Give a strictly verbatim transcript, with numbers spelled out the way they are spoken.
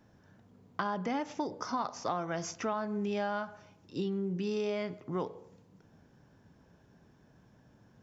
Are there food courts or restaurants near Imbiah Road